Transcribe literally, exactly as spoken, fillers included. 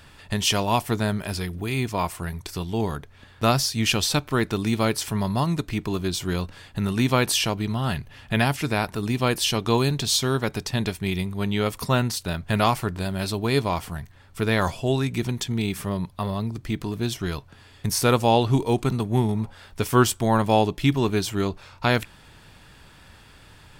and shall offer them as a wave offering to the Lord. Thus you shall separate the Levites from among the people of Israel, and the Levites shall be mine. And after that the Levites shall go in to serve at the tent of meeting, when you have cleansed them, and offered them as a wave offering. For they are wholly given to me from among the people of Israel. Instead of all who open the womb, the firstborn of all the people of Israel, I have